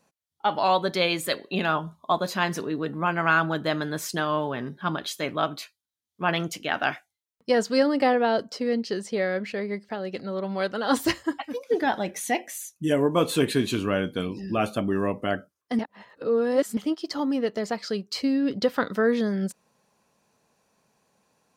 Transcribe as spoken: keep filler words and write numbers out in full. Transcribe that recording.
of all the days that, you know, all the times that we would run around with them in the snow and how much they loved running together. Yes, we only got about two inches here. I'm sure you're probably getting a little more than us. I think we got like six. Yeah, we're about six inches right at the last time we were up back. And I think you told me that there's actually two different versions.